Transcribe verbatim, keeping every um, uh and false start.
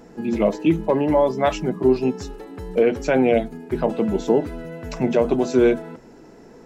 Wislowskich, pomimo znacznych różnic w cenie tych autobusów, gdzie autobusy